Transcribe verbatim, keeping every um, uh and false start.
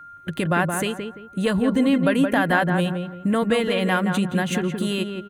کے بعد سے یہود نے بڑی تعداد میں نوبل انعام جیتنا شروع کیے